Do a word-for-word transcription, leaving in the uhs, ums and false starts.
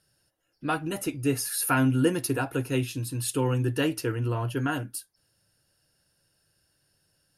Magnetic disks found limited applications in storing the data in large amounts.